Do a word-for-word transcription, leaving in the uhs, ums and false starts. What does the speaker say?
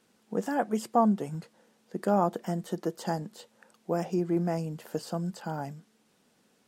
Without responding, the guard entered the tent, where he remained for some time.